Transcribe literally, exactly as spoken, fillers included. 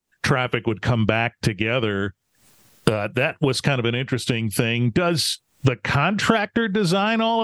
traffic would come back together. Uh, that was kind of an interesting thing. Does the contractor design all